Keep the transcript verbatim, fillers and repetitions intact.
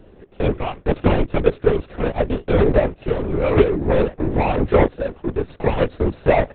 The scientific goes to the editor that John Rowan Ron Joseph, who describes himself